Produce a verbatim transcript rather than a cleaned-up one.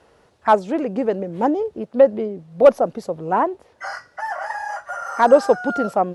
has really given me money. It made me bought some piece of land. Had also put in some